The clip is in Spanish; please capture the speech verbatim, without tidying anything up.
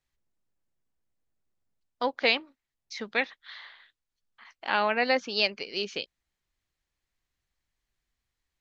Ok, súper. Ahora la siguiente, dice,